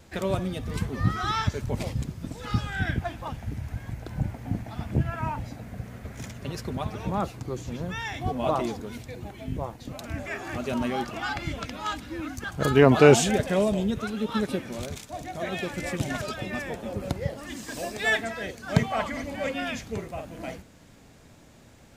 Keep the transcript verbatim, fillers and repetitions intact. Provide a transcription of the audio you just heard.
Però a minha tu foi por. Они с куматы. Маш, точно, не? Куматы есть гость. Адриан на йойку. Адриан też. Ja krala mi nie to będzie tyle ciepło, ale ale to przetrzymam na spokój, na spokój. No i patrz, już spokojnie niż kurwa tutaj.